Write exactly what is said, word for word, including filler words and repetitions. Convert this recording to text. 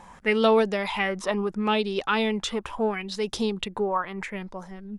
They lowered their heads, and with mighty, iron-tipped horns they came to gore and trample him.